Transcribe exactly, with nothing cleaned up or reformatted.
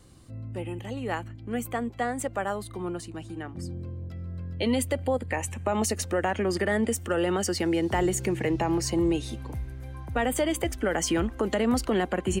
Pero en realidad no están tan separados como nos imaginamos. En este podcast vamos a explorar los grandes problemas socioambientales que enfrentamos en México. Para hacer esta exploración contaremos con la participación